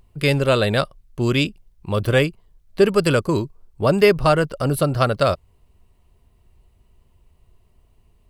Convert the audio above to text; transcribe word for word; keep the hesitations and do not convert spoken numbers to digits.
కేంద్రాలైన Puri, Madurai, తిరుపతిలకు Vande Bharat అనుసంధానత